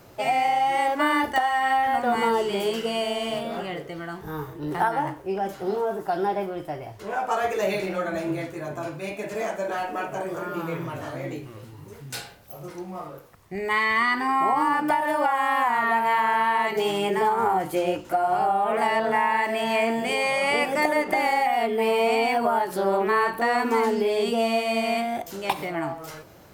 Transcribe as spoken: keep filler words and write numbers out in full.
ಮಲ್ಲಿಗೆ ಹೇಳ್ತೀವಿ ಮೇಡಮ್. ಈಗ ಅದು ಕನ್ನಡ ಬೀಳ್ತದೆ. ಪರವಾಗಿಲ್ಲ ಹೇಳಿ ನೋಡೋಣ ಹೆಂಗೆ ಹೇಳ್ತೀರಾ ಅಂತ. ಬೇಕಿದ್ರೆ ಅದನ್ನ ಆಡ್ ಮಾಡ್ತಾರೆ, ಡಿಲೀಟ್ ಮಾಡ್ತಾರೆ. ಹೇಳಿ. ನಾನು ಬರುವಾಗ ನೀನು ಚಿಕ್ಕವಳಲ್ಲ, ನೀನೇ ಕಲಿತೆ ಹೊಸು ಮಾತ ಮಲ್ಲಿಗೆ. ಹಿಂಗೆ ಹೇಳ್ತೀವಿ ಮೇಡಮ್.